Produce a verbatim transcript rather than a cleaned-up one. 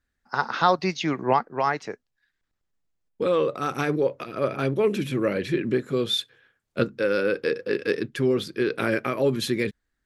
How did you write, write it? Well, I, I, I wanted to write it because uh, uh, towards, uh, I, I obviously get